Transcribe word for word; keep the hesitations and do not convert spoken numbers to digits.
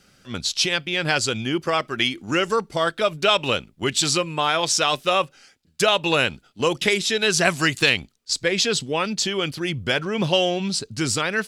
Champion has a new property, River Park of Dublin, which is a mile south of Dublin. Location is everything. Spacious one, two, and three bedroom homes, designer